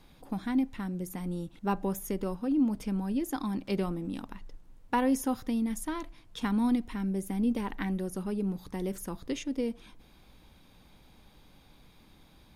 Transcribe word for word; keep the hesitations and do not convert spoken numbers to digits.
کهن پنبه‌زنی و با صداهای متمایز آن ادامه می‌یابد. برای ساخت این اثر کمان پنبه‌زنی در اندازه‌های مختلف ساخته شده